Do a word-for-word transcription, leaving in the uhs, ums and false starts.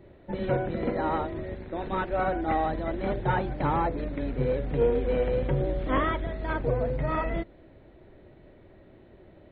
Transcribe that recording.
তোমার নয়নে তাই সাজি ফিরে ফিরে